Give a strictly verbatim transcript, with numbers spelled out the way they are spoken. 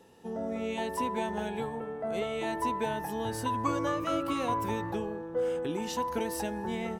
Я тебя молю, я тебя от злой судьбы навеки отведу. Лишь откройся мне,